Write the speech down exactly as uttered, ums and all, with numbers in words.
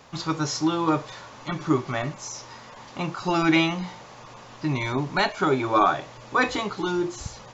with a slew of improvements, including the new Metro U I, which includes